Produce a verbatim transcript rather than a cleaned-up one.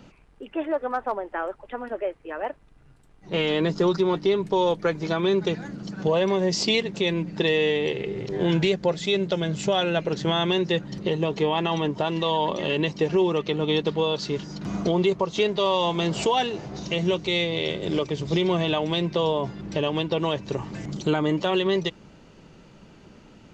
¿Y qué es lo que más ha aumentado? Escuchamos lo que decía, a ver. En este último tiempo prácticamente podemos decir que entre un diez por ciento mensual aproximadamente es lo que van aumentando en este rubro, que es lo que yo te puedo decir. Un diez por ciento mensual es lo que, lo que sufrimos el aumento, el aumento nuestro. Lamentablemente